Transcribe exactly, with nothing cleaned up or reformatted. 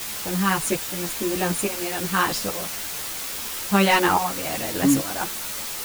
den här cykeln och stilen, ser ni den här så ta gärna av er eller mm. så då.